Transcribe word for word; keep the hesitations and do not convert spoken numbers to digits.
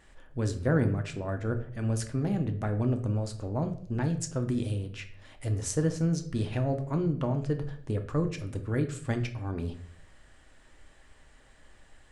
was very much larger and was commanded by one of the most gallant knights of the age, and the citizens beheld undaunted the approach of the great French army.